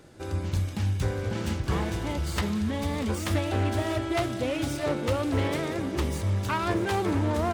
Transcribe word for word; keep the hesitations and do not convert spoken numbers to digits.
I've had so many say that the days of romance are no more.